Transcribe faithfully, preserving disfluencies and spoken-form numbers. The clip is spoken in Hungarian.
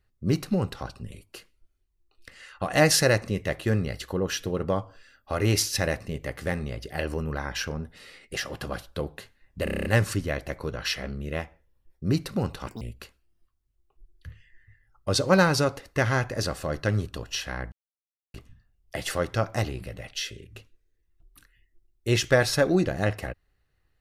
Mit mondhatnék? Ha el szeretnétek jönni egy kolostorba, ha részt szeretnétek venni egy elvonuláson, és ott vagytok, de nem figyeltek oda semmire, mit mondhatnék? Az alázat tehát ez a fajta nyitottság, egyfajta elégedettség. És persze újra el kell